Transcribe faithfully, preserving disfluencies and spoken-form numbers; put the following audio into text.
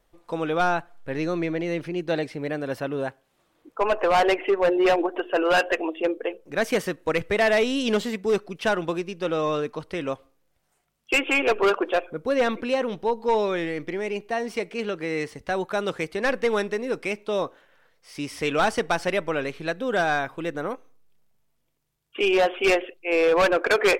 ¿Cómo le va? Perdigón, bienvenido a Infinito. Alexis Miranda la saluda. ¿Cómo te va, Alexis? Buen día, un gusto saludarte como siempre. Gracias por esperar ahí y no sé si pude escuchar un poquitito lo de Costello. Sí, sí, lo pude escuchar. ¿Me puede ampliar un poco en primera instancia qué es lo que se está buscando gestionar? Tengo entendido que esto, si se lo hace, pasaría por la legislatura, Julieta, ¿no? Sí, así es. Eh, bueno, creo que